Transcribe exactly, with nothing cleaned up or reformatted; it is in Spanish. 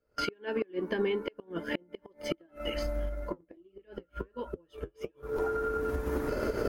Reacciona violentamente con agentes oxidantes, con peligro de fuego o explosión.